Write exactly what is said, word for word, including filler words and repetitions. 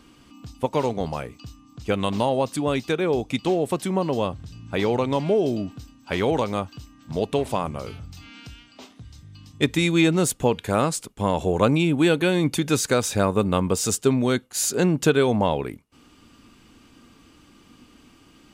Whakarongo mai, kia na nāwa tua i te reo ki tō whatumanawa, hei oranga mōu, hei oranga mō tō whānau. E tiwi, in this podcast, Pāhorangi, we are going to discuss how the number system works in Te Reo Māori.